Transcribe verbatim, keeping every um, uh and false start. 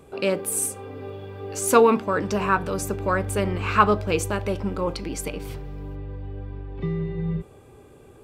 It's so important to have those supports and have a place that they can go to be safe.